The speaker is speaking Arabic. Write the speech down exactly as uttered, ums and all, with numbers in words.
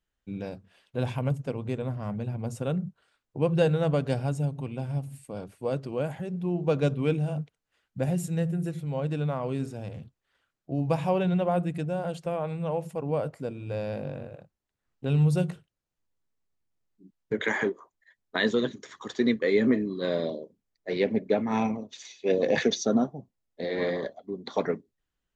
ال- للحملات الترويجية اللي أنا هعملها مثلا. وببدأ إن أنا بجهزها كلها في, في وقت واحد وبجدولها، بحيث إن هي تنزل في المواعيد اللي أنا عاوزها يعني. وبحاول إن أنا بعد كده أشتغل على إن أنا أوفر وقت لل للمذاكرة. فكرة حلوة. أنا عايز أقول لك أنت فكرتني بأيام ال- أيام الجامعة في آخر سنة، آه، قبل ما نتخرج.